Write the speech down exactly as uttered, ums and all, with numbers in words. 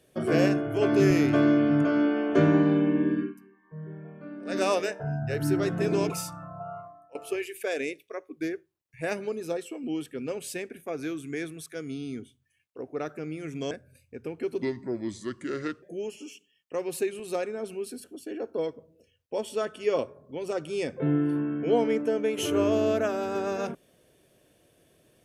Fé, voltei. Legal, né? E aí você vai tendo op opções diferentes para poder reharmonizar a sua música. Não sempre fazer os mesmos caminhos. Procurar caminhos novos. Então, o que eu estou dando para vocês aqui é recursos para vocês usarem nas músicas que vocês já tocam. Posso usar aqui, ó, Gonzaguinha. O homem também chora.